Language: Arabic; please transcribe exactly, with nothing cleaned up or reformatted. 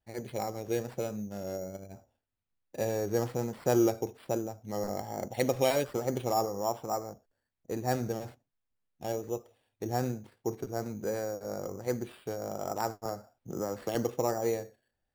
ما باحبش ألعبها زي مثلًا آآ زي مثلًا السلة، كرة السلة ما باحب أتفرج عليها بس ما باحبش ألعبها، ما باعرفش ألعبها. الهاند مثلًا، أيوه بالضبط، الهاند كرة الهاند آآ ما باحبش ألعبها بس باحب أتفرج عليها.